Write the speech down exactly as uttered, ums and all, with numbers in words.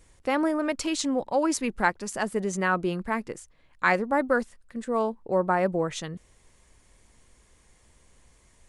Family limitation will always be practiced as it is now being practiced, either by birth control or by abortion.